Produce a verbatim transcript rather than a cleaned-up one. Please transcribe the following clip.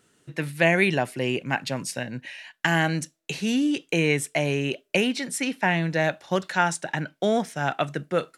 The very lovely Matt Johnson. And he is a agency founder, podcaster, and author of the book